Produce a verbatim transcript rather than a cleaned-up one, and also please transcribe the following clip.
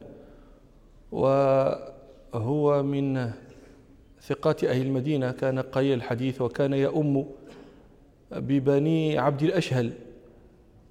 وهو من ثقات أهل المدينة، كان قليل الحديث وكان يؤم ببني عبد الأشهل،